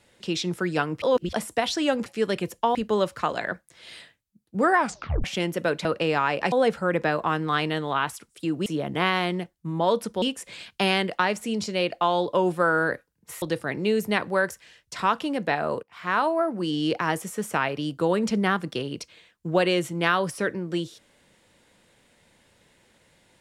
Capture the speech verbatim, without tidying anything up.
for young people, especially young people, feel like it's all people of color. We're asked questions about A I. All I've heard about online in the last few weeks, C N N, multiple weeks, and I've seen Sinead all over different news networks talking about how are we as a society going to navigate what is now certainly